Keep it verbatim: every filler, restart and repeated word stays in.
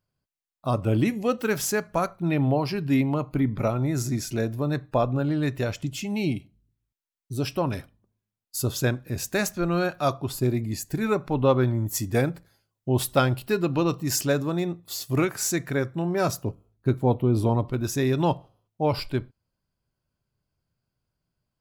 А дали вътре все пак не може да има прибрани за изследване паднали летящи чинии? Защо не? Съвсем естествено е, ако се регистрира подобен инцидент, останките да бъдат изследвани в свръхсекретно място, каквото е зона петдесет и едно. Още